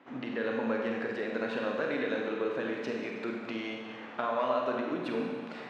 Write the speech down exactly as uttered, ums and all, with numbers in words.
di dalam pembagian kerja internasional tadi dalam global value chain itu di awal atau di ujung,